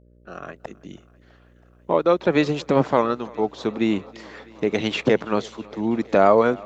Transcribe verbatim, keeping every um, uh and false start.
Ah, entendi. Bom, da outra vez a gente estava falando um pouco sobre o que é que a gente quer para o nosso futuro e tal.